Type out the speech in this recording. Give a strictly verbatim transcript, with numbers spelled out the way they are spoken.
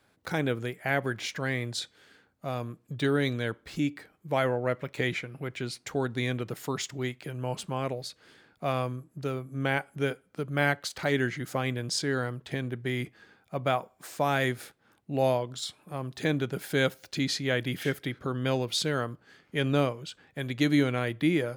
kind of the average strains um, during their peak viral replication, which is toward the end of the first week in most models. Um, the, ma- the, the max titers you find in serum tend to be about five logs, um, ten to the fifth T C I D fifty per mil of serum in those. And to give you an idea,